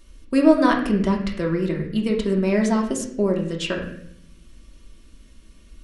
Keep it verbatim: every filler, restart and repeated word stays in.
We will not conduct the reader either to the mayor's office or to the church.